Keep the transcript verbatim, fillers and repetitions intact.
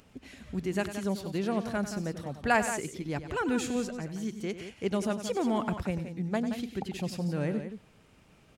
où des artisans sont déjà en train de se mettre en place et qu'il y a plein de choses à visiter. Et dans un petit moment, après une, une magnifique petite chanson de Noël,